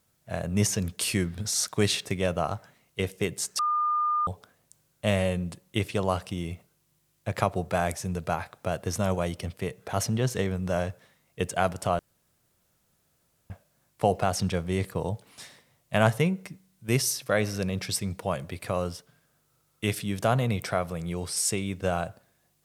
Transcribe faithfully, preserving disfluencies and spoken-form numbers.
uh, Nissan Cube squished together, it fits two, and if you're lucky, a couple bags in the back, but there's no way you can fit passengers, even though it's advertised four passenger vehicle. And I think this raises an interesting point, because if you've done any traveling, you'll see that